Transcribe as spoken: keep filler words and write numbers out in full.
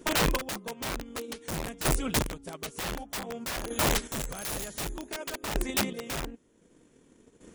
urembo wako mami, na jinsi ulivyotabasamu kwa umbali, baada ya siku kadhaa penzi lilianza.